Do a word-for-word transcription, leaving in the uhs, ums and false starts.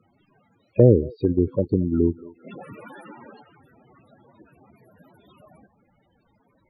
Eh, hey, celle de Fontainebleau.